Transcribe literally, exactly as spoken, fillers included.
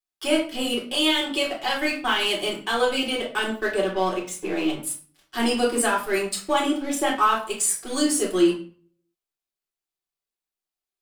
get paid, and give every client an elevated, unforgettable experience. HoneyBook is offering twenty percent off exclusively